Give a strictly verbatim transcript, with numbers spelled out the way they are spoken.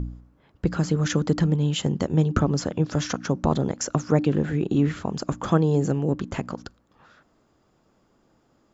because it will show determination that many problems of infrastructural bottlenecks, of regulatory reforms, of cronyism will be tackled.